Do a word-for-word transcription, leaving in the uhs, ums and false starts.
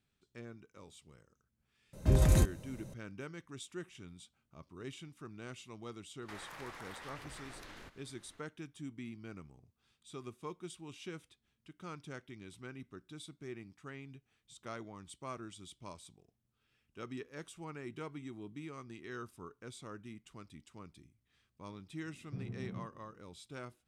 and elsewhere. This year, due to pandemic restrictions, operation from National Weather Service forecast offices is expected to be minimal, so the focus will shift to contacting as many participating trained Skywarn spotters as possible. W X one A W will be on the air for S R D twenty twenty. Volunteers from the A R R L staff